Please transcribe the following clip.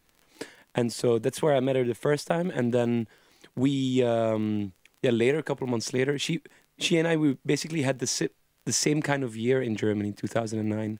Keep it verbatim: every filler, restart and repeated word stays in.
And so that's where I met her the first time. And then we, um, yeah, later, a couple of months later, she she and I, we basically had the, si- the same kind of year in Germany, two thousand nine.